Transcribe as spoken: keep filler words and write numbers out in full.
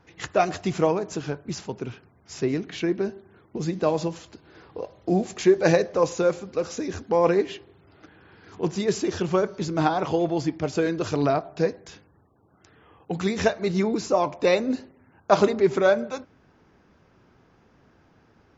Ich denke, die Frau hat sich etwas von der Seele geschrieben, wo sie das oft aufgeschrieben hat, dass es öffentlich sichtbar ist. Und sie ist sicher von etwas hergekommen, was sie persönlich erlebt hat. Und gleich hat mich die Aussage dann ein bisschen befremdet.